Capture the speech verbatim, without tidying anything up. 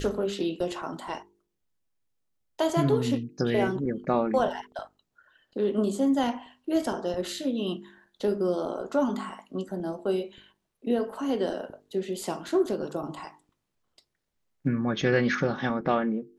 是会是一个常态，大家都是这样过来的。就是你现在越早的适应这个状态，你可能会越快的就是享受这个状态。嗯，我觉得你说的很有道理。